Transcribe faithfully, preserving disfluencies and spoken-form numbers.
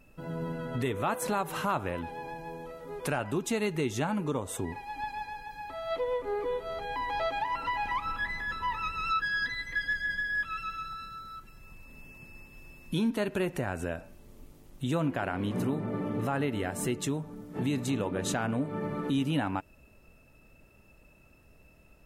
de Václav Havel. Traducere de Jean Grosu. Interpretează Ion Caramitru, Valeria Seciu, Virgil Ogășanu, Irina Ma